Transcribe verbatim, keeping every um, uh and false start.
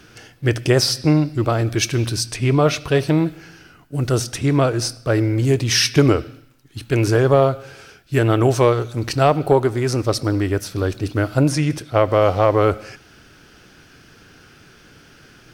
mit Gästen über ein bestimmtes Thema sprechen und das Thema ist bei mir die Stimme. Ich bin selber hier in Hannover im Knabenchor gewesen, was man mir jetzt vielleicht nicht mehr ansieht, aber habe